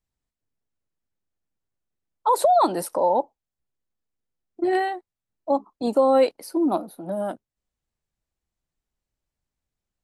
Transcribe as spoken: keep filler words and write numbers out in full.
あ、そうなんですか？ね。あ、意外。そうなんですね。